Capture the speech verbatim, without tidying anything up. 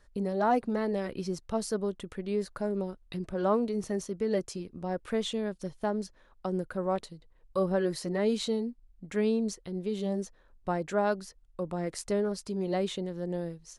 In a like manner, it is possible to produce coma and prolonged insensibility by pressure of the thumbs on the carotid, or hallucination, dreams and visions by drugs or by external stimulation of the nerves.